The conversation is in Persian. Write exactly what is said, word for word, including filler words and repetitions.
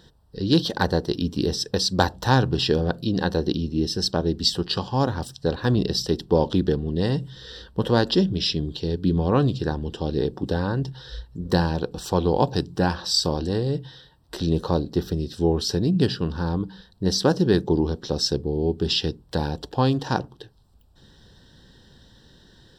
یک عدد ای دی اس اس بدتر بشه و این عدد ای دی اس اس برای بیست و چهار هفته در همین استیت باقی بمونه، متوجه میشیم که بیمارانی که در مطالعه بودند در فالوآپ ده ساله کلینیکال دفینیت ورسنینگشون هم نسبت به گروه پلاسبو به شدت پایین تر بوده.